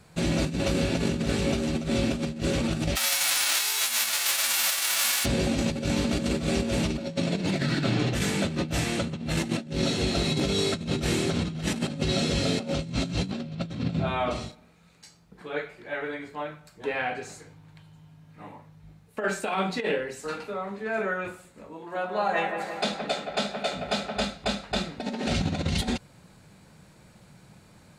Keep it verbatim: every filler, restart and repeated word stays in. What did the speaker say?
Um, click, everything's fine? Yeah, yeah just... No more. First song jitters. First song jitters. A little red light.